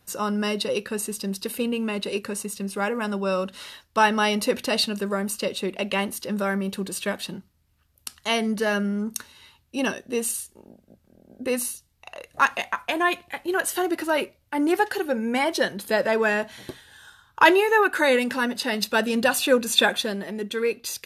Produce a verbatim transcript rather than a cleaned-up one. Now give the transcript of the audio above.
on major ecosystems, defending major ecosystems right around the world by my interpretation of the Rome Statute against environmental destruction. And, um, you know, there's, there's, I, I, and I, you know, it's funny because I, I never could have imagined that they were, I knew they were creating climate change by the industrial destruction and the direct